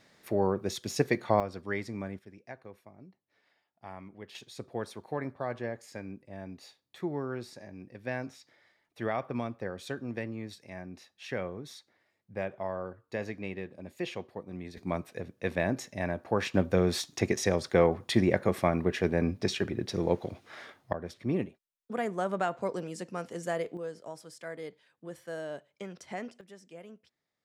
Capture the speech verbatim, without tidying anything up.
for the specific cause of raising money for the Echo Fund, um, which supports recording projects and, and tours and events. Throughout the month, there are certain venues and shows that are designated an official Portland Music Month ev- event, and a portion of those ticket sales go to the Echo Fund, which are then distributed to the local artist community. What I love about Portland Music Month is that it was also started with the intent of just getting people